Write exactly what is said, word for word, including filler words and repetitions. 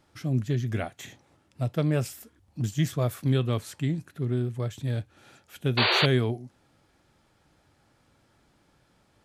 muszą gdzieś grać. Natomiast Zdzisław Miodowski, który właśnie wtedy przejął